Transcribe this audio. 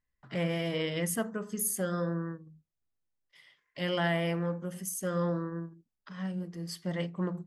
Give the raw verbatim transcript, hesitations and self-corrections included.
É, essa profissão, ela é uma profissão. Ai, meu Deus, espera aí, como eu